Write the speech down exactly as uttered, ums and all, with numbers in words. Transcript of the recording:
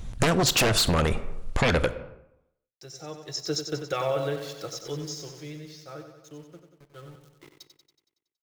That was Jeff's money, part of it. Deshalb ist es bedauerlich, dass uns so wenig Zeit zur Verfügung steht.